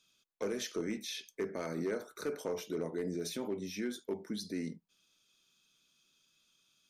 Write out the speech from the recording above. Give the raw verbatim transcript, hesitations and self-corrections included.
Olešković est par ailleurs très proche de l'organisation religieuse Opus Dei.